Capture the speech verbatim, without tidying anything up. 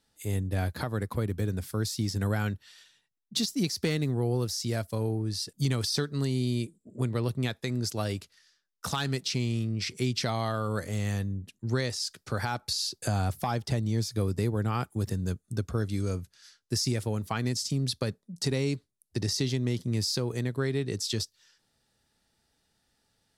and uh, covered it quite a bit in the first season around just the expanding role of C F Os. You know, certainly when we're looking at things like climate change, H R, and risk, perhaps uh, five, ten years ago, they were not within the, the purview of the C F O and finance teams. But today, the decision-making is so integrated. It's just,